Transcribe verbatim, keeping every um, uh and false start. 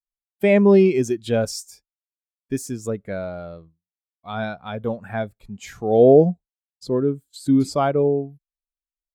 family? Is it just this is like a I I don't have control sort of suicidal